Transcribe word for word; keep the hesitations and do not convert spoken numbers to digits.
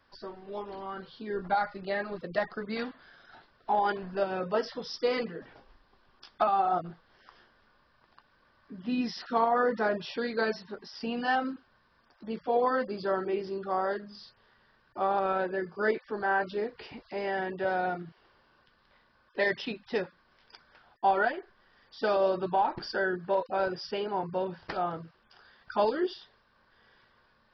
Some one on here, back again with a deck review on the Bicycle Standard. Um, these cards, I'm sure you guys have seen them before. These are amazing cards. Uh, they're great for Magic, and um, they're cheap too. Alright, so the box are both uh, the same on both um, colors.